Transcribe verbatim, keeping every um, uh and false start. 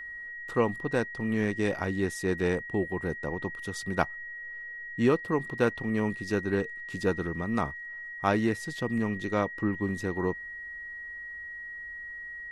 트럼프 대통령에게 아이에스에 대해 보고를 했다고 덧붙였습니다. 이어 트럼프 대통령은 기자들의, 기자들을 만나 아이에스 점령지가 붉은색으로